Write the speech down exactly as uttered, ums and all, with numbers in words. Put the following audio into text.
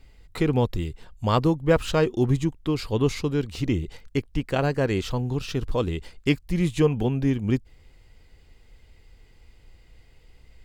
কর্তৃপক্ষের মতে, মাদক ব্যবসায় অভিযুক্ত সদস্যদের ঘিরে একটি কারাগারে সংঘর্ষের ফলে একত্রিশ জন বন্দীর মৃত্যু হয়।